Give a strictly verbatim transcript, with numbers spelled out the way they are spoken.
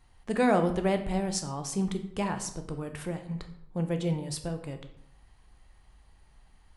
The girl with the red parasol seemed to gasp at the word friend when Virginia spoke it.